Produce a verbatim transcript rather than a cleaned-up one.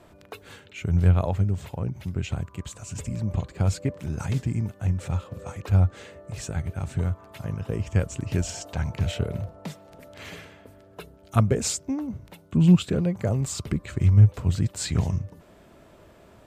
Schön wäre auch, wenn du Freunden Bescheid gibst, dass es diesen Podcast gibt. Leite ihn einfach weiter. Ich sage dafür ein recht herzliches Dankeschön. Am besten, du suchst dir eine ganz bequeme Position.